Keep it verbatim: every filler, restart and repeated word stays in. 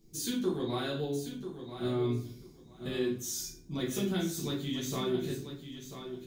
super reliable. Super reliable. Um, it's like sometimes like you just saw your kid, like you just saw your